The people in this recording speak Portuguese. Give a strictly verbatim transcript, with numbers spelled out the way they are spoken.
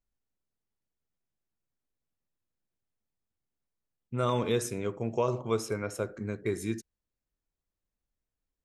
Não, e assim, eu concordo com você nessa no quesito.